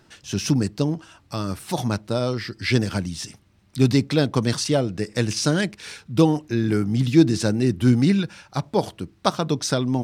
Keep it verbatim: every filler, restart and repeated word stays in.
se soumettant à un formatage généralisé. Le déclin commercial des L cinq dans le milieu des années deux mille apporte paradoxalement